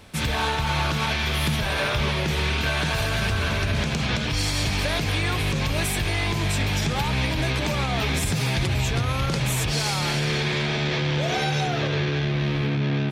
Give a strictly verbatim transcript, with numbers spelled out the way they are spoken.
Thank you for listening to Dropping the Gloves with John Scott.